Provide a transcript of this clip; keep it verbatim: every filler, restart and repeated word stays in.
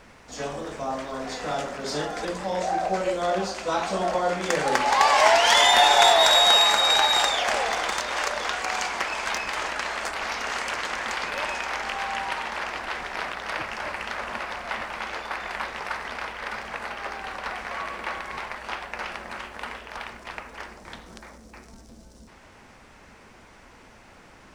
Gentlemen, the Bottom Line is proud to present Tim Hall's recording artist, Gato Barbieri.